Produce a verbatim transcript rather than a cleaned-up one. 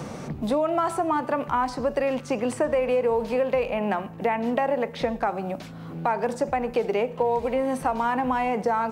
June മാസം മാത്രം ആശുപത്രിയിൽ ചികിത്സ തേടിയ രോഗികളുടെ എണ്ണം രണ്ടര ലക്ഷം കവിഞ്ഞു. പകർച്ചപ്പനിക്കെതിരെ കോവിഡിന് സമാനമായ ജാഗ്രത